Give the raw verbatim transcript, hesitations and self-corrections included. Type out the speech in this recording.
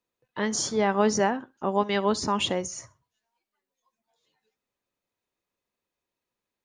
Ainsi à Rosa Romero Sánchez.